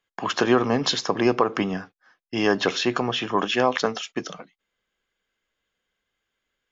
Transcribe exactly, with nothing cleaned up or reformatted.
Posteriorment s'establí a Perpinyà i hi exercí com a cirurgià al centre hospitalari.